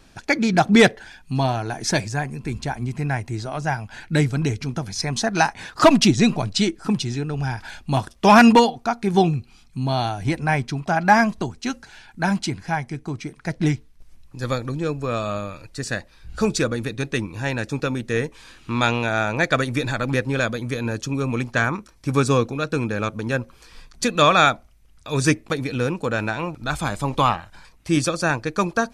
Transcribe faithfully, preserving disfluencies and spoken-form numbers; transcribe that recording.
cách ly đặc biệt mà lại xảy ra những tình trạng như thế này thì rõ ràng đây vấn đề chúng ta phải xem xét lại, không chỉ riêng Quảng Trị, không chỉ riêng Đông Hà mà toàn bộ các cái vùng mà hiện nay chúng ta đang tổ chức, đang triển khai cái câu chuyện cách ly. Dạ vâng, đúng như ông vừa chia sẻ, không chỉ ở bệnh viện tuyến tỉnh hay là trung tâm y tế mà ngay cả bệnh viện hạng đặc biệt như là bệnh viện Trung ương một không tám thì vừa rồi cũng đã từng để lọt bệnh nhân. Trước đó là ổ dịch bệnh viện lớn của Đà Nẵng đã phải phong tỏa thì rõ ràng cái công tác